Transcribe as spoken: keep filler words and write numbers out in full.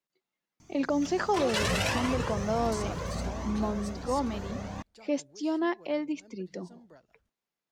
El Consejo de Educación del Condado de Montgomery gestiona el distrito.